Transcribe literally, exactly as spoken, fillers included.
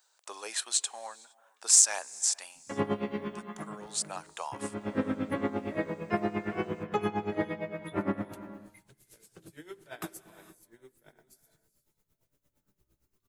The lace was torn, the satin stained, the pearls knocked off. Too fast, too fast.